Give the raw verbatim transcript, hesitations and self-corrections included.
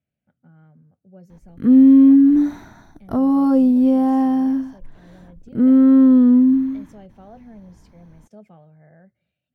um, was a self-image mm. blog. And oh, I was like, yeah. Like, I want to do that. Mm. And so I followed her on Instagram. I still follow her.